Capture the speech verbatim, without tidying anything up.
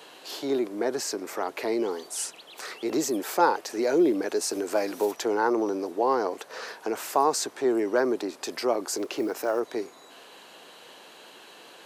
healing medicine for our canines. It is in fact the only medicine available to an animal in the wild and a far superior remedy to drugs and chemotherapy.